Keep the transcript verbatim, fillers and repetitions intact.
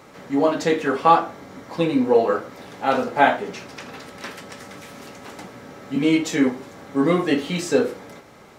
you want to take your hot cleaning roller out of the package. You need to remove the adhesive